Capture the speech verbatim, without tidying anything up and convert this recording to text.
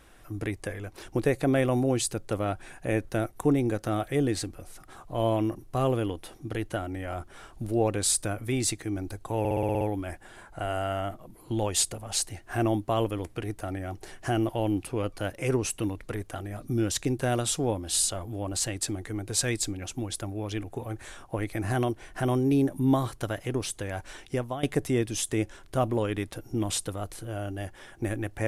Briteille. Mutta ehkä meillä on muistettava, että kuningatar Elizabeth on palvellut Britanniaa vuodesta tuhatyhdeksänsataaviisikymmentäkolme äh, loistavasti. Hän on palvellut Britanniaa. Hän on tuota, edustunut Britanniaa myöskin täällä Suomessa vuonna seitsemänkymmentäseitsemän, jos muistan vuosiluku oikein. Hän on, hän on niin mahtava edustaja. Ja vaikka tietysti tabloidit nostavat äh, ne, ne, ne